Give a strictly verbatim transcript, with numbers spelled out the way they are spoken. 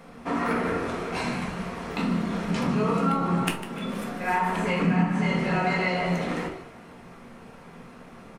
Buongiorno, grazie, grazie per aver